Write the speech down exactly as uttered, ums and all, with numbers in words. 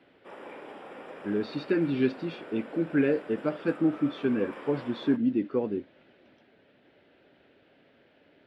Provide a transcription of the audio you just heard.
Le système digestif est complet et parfaitement fonctionnel, proche de celui des chordés.